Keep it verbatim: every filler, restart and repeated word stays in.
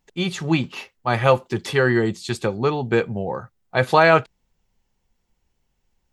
Each week, my health deteriorates just a little bit more. I fly out